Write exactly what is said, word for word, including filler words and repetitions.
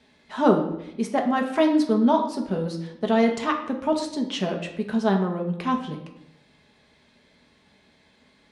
Hope is that my friends will not suppose that I attack the Protestant Church because I am a Roman Catholic.